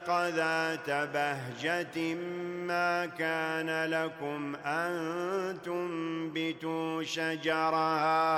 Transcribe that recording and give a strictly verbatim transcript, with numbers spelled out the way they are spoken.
ذات بهجة ما كان لكم أن تنبتوا شجرها